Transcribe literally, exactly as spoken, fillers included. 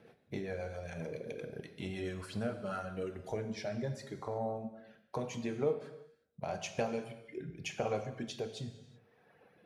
Et, euh, et au final, ben, le, le problème du Sharingan, c'est que quand, quand tu développes, bah, tu perds la vue, tu perds la vue petit à petit.